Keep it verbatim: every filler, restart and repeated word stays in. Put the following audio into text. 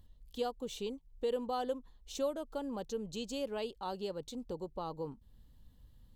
Kyokushin பெரும்பாலும் Shotokan மற்றும் ஜிஜே-ரை ஆகியவற்றின் தொகுப்பாகும்.